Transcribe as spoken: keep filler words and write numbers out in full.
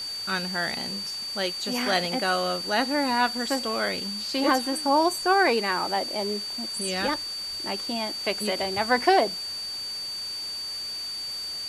on her end. Like, just yeah, letting go of, let her have her so story. She it's, has this whole story now that, and it's, yeah. yeah, I can't fix it. I never could.